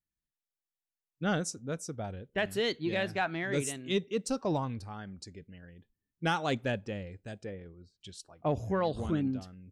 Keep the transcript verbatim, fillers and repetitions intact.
No, that's that's about it. That's yeah. it. You yeah. guys got married, that's, and it, it took a long time to get married. Not like that day. That day it was just like a whirlwind. Done.